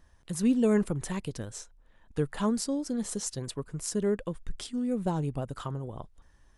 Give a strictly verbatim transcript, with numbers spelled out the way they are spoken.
As we learn from Tacitus, their counsels and assistance were considered of peculiar value by the Commonwealth.